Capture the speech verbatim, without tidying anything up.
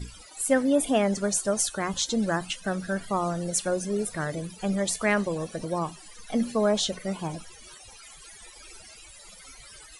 Sylvia's hands were still scratched and roughed from her fall in Miss Rosalie's garden and her scramble over the wall, and Flora shook her head.